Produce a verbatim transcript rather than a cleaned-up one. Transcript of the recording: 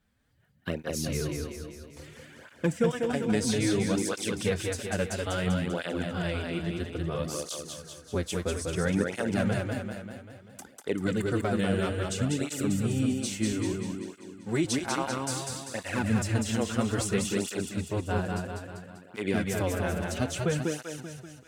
I miss you. I feel like I miss you was such a gift at a time when I needed it the most, which was during the pandemic. It really provided an opportunity for me to reach out and have intentional conversations with people that maybe I'd fallen out of touch with,